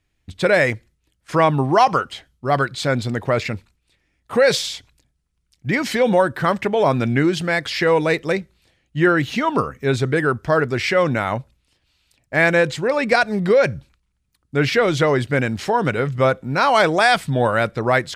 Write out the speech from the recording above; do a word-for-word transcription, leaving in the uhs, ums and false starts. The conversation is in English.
today from Robert. Robert sends in the question. Chris, do you feel more comfortable on the Newsmax show lately? Your humor is a bigger part of the show now, and it's really gotten good. The show's always been informative, but now I laugh more at the right